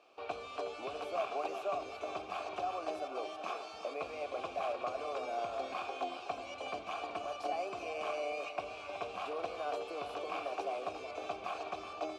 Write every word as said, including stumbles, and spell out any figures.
What is up? What is up? क्या बोल रहे सब लोग? एम ए में बनता है मानो ना, मचाएंगे जो नहीं नाचते उसको भी नचाएंगे।